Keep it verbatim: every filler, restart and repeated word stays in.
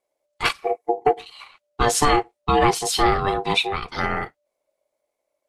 我算我来四川，我又不是买它。